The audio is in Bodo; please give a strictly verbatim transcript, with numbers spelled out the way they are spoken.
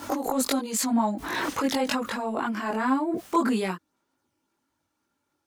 दुखु खस्थ'नि समाव फोथायथावथाव आंहा रावबो गैया।